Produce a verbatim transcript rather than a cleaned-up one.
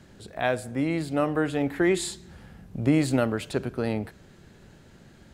As these numbers increase, these numbers typically increase.